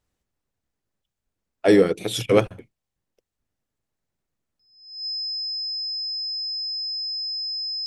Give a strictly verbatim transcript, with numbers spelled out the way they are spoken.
ايوه تحسه شبه.